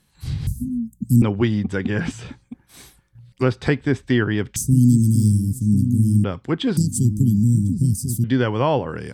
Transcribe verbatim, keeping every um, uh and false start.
in the weeds, I guess. Let's take this theory of training an A I from the ground up, which is actually a pretty normal process. We do that with all our A I.